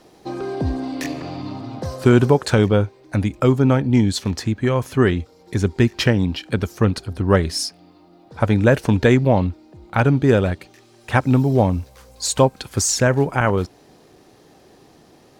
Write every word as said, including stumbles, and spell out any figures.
third of October, and the overnight news from T P R three is a big change at the front of the race. Having led from day one, Adam Bialek, cap number one, stopped for several hours